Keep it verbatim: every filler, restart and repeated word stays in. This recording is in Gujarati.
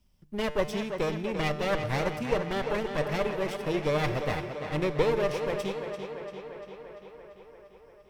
ને પછી તેમની માતા ભારતી અમ્મા પણ પથારીવશ થઈ ગયા હતા અને બે વર્ષ પછી